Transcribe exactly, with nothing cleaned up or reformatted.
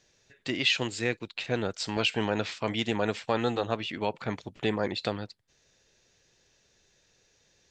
die ich schon sehr gut kenne, zum Beispiel meine Familie, meine Freundin, dann habe ich überhaupt kein Problem eigentlich damit.